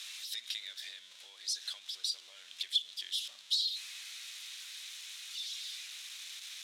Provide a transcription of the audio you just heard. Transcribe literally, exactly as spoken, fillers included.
Thinking of him or his accomplice alone gives me goosebumps.